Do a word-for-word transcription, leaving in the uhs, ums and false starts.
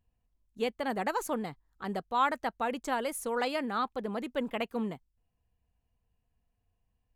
எத்தன தடவ சொன்னேன், அந்த பாடத்த படிச்சாலே சுளையா நாப்பது மதிப்பெண் கிடைக்கும்னு.